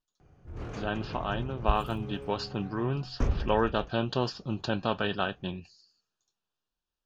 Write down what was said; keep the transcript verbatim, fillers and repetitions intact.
Seine Vereine waren die Boston Bruins, Florida Panthers und Tampa Bay Lightning.